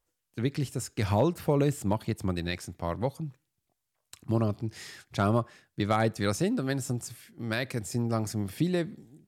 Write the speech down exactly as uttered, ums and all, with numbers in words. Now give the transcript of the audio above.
wirklich das Gehaltvolle ist, mache ich jetzt mal die nächsten paar Wochen, Monaten, schauen wir, wie weit wir sind. Und wenn es dann merken, es sind langsam viele